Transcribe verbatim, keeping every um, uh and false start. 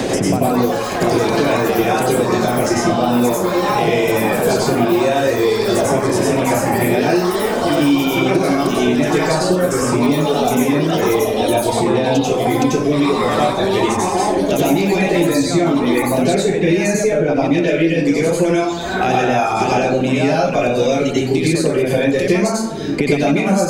participando, están participando eh, personalidades de las artes escénicas en general y, y en este caso recibiendo también eh, la posibilidad de mucho, que mucho público comparte la experiencia. También con esta intención de contar su experiencia, pero también de abrir el micrófono a la, a la comunidad para poder discutir sobre diferentes temas que también nos